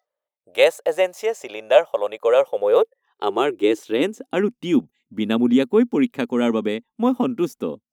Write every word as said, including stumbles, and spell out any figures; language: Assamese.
গেছ এজেন্সীয়ে চিলিণ্ডাৰ সলনি কৰাৰ সময়ত আমাৰ গেছ ৰেঞ্জ আৰু টিউব বিনামূলীয়াকৈ পৰীক্ষা কৰাৰ বাবে মই সন্তুষ্ট।